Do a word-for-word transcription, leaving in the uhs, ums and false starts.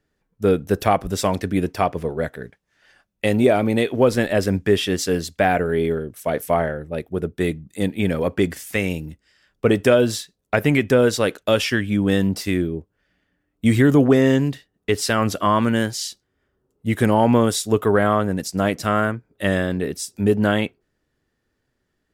the the top of the song to be the top of a record. And yeah, I mean, it wasn't as ambitious as Battery or Fight Fire, like with a big, you know, a big thing. But it does, I think it does like usher you into, you hear the wind, it sounds ominous. You can almost look around and it's nighttime and it's midnight.